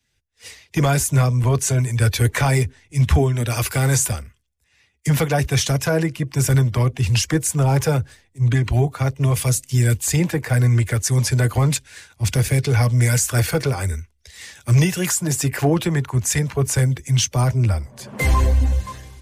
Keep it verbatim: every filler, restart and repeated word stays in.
Die meisten haben Wurzeln in der Türkei, in Polen oder Afghanistan. Im Vergleich der Stadtteile gibt es einen deutlichen Spitzenreiter. In Billbrook hat nur fast jeder Zehnte keinen Migrationshintergrund. Auf der Veddel haben mehr als drei Viertel einen. Am niedrigsten ist die Quote mit gut zehn Prozent in Spadenland.